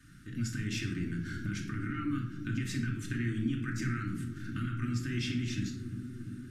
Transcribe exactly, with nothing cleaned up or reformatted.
Это настоящее время. Наша программа, как я всегда повторяю, не про тиранов, она про настоящую личность.